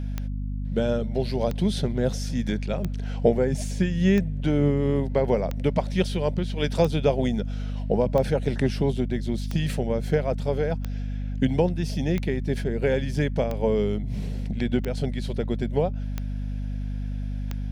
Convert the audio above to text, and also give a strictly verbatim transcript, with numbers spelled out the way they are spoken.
Ben, bonjour à tous, merci d'être là. On va essayer de, ben voilà, de partir sur un peu sur les traces de Darwin. On va pas faire quelque chose d'exhaustif, on va faire à travers une bande dessinée qui a été fait, réalisée par euh, les deux personnes qui sont à côté de moi.